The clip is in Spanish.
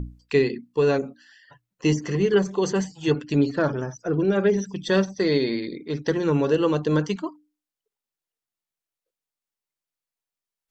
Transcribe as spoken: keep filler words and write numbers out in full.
que puedan describir las cosas y optimizarlas. ¿Alguna vez escuchaste el término modelo matemático?